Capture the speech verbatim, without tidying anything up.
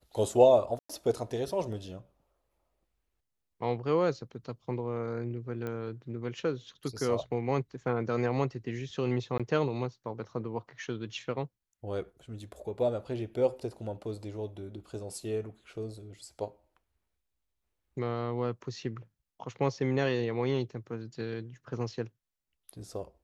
Qu'en soit, en fait, ça peut être intéressant, je me dis, hein. En vrai, ouais, ça peut t'apprendre euh, une nouvelle, euh, de nouvelles choses. Surtout C'est qu'en ce ça. moment, t'es- enfin, dernièrement, tu étais juste sur une mission interne. Au moins, ça te permettra de voir quelque chose de différent. Ouais, je me dis pourquoi pas, mais après j'ai peur, peut-être qu'on m'impose des jours de, de présentiel ou quelque chose, euh, je sais pas. Bah ouais, possible. Franchement, un séminaire, il y, a il y a moyen, il t'impose de- du présentiel. C'est ça.